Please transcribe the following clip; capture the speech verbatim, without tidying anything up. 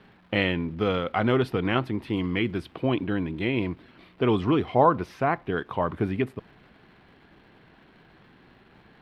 And the I noticed the announcing team made this point during the game that it was really hard to sack Derek Carr because he gets the